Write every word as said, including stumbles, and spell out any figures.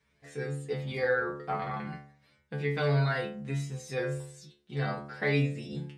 If you're um, if you're feeling like this is just, you know, crazy,